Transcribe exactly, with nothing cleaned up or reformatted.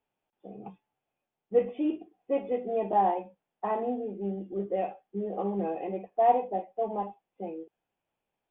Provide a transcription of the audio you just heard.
The cheap fidget nearby, uneasy with their new owner and excited by so much change.